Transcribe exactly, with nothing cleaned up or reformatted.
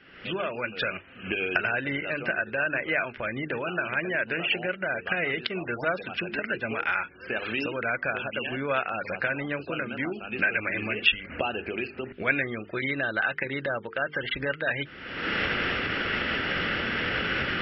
zuwa wancan. Alhali 'yan ta'adda na iya amfani da wannan hanya don shigar da kayayyakin da za su cutar da jama'a. Saboda haka haɗa gwiwa a tsakanin yankunan biyu na da muhimmanci. Wannan yunkuri na la'akari da buƙatar shigar da